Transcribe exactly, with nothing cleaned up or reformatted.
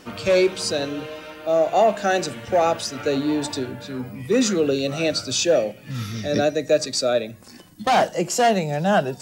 capes and uh, all kinds of props that they use to, to visually enhance the show. Mm-hmm. And I think that's exciting. But exciting or not, it's